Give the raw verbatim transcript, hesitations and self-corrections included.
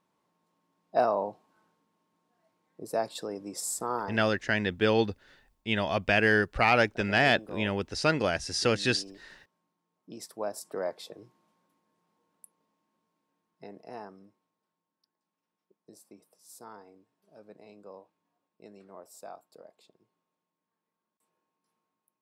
L is actually the sign. And now they're trying to build, you know, a better product than that, you know, with the sunglasses. So it's just east-west direction. And M is the sign of an angle in the north-south direction.